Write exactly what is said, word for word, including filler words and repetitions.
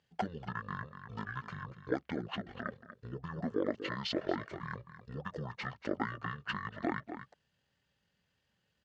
തൂണിനെയും നെല്ലിക്കയും വറ്റ ഔഷധങ്ങളും മുടിയുടെ വളർച്ചയെ സഹായിക്കുകയും മുടി കൊഴിച്ചിൽ തടയുകയും ചെയ്യുന്നതായി